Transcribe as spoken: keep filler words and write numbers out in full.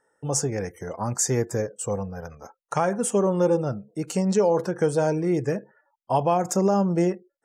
olması gerekiyor anksiyete sorunlarında. Kaygı sorunlarının ikinci ortak özelliği de abartılan bir